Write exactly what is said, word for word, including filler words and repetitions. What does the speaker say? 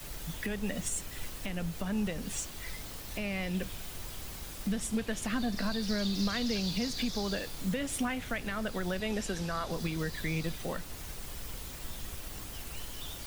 goodness and abundance. And this, with the Sabbath, God is reminding his people that this life right now that we're living, this is not what we were created for.